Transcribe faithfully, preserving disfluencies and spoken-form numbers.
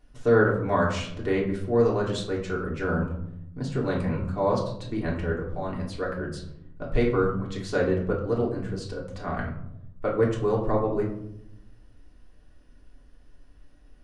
third of March, the day before the legislature adjourned, Mister Lincoln caused to be entered upon its records a paper which excited but little interest at the time, but which will probably